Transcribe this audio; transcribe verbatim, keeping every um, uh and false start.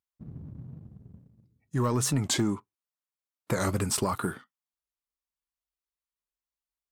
You are listening to The Evidence Locker.